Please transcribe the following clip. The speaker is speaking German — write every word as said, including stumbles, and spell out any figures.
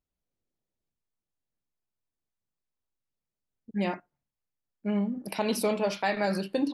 Ja. Mhm. Kann ich so unterschreiben. Also ich bin